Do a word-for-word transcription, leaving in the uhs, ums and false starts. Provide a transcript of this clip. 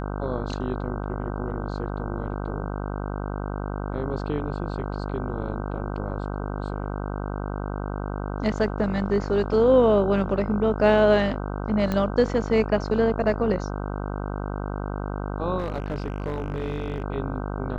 Ah, sí, yo también prefiero comer un insecto muerto. Además que hay unos insectos que no dan tanto asco, no sé. Exactamente, y sobre todo, bueno, por ejemplo, acá en el norte se hace cazuela de caracoles. Ah, acá se come en una